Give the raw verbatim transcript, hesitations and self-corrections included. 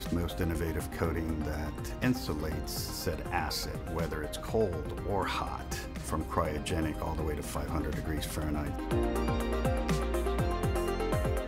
most innovative coating that insulates said acid, whether it's cold or hot, from cryogenic all the way to five hundred degrees Fahrenheit.